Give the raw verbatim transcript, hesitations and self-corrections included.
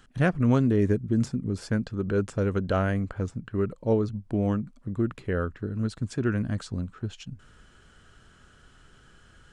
It happened one day that Vincent was sent to the bedside of a dying peasant who had always borne a good character and was considered an excellent Christian.